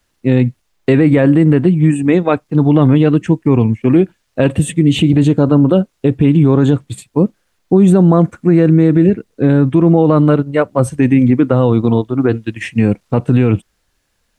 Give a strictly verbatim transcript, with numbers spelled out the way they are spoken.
E, eve geldiğinde de yüzmeye vaktini bulamıyor ya da çok yorulmuş oluyor. Ertesi gün işe gidecek adamı da epeyli yoracak bir spor. O yüzden mantıklı gelmeyebilir. E, durumu olanların yapması dediğin gibi daha uygun olduğunu ben de düşünüyorum. Katılıyorum.